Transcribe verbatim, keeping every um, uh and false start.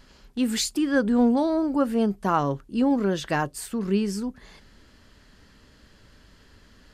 e, vestida de um longo avental e um rasgado sorriso,